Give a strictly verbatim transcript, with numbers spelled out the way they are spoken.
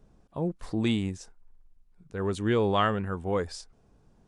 Oh, please. There was real alarm in her voice.